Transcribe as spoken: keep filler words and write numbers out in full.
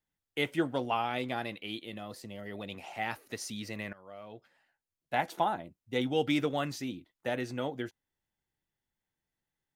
if you're relying on an eight and oh scenario, winning half the season in a row, that's fine. They will be the one seed. That is no, there's